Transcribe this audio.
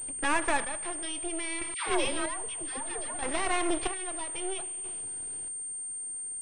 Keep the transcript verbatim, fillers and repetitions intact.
इतना ज्यादा थक गई थी मैं, मजा आ रहा है मिर्चा लगाते हुए।